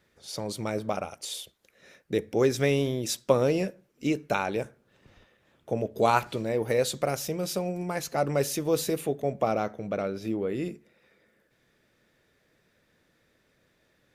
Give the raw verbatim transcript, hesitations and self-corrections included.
são os mais baratos. Depois vem Espanha e Itália como quarto, né? O resto para cima são mais caros, mas se você for comparar com o Brasil aí,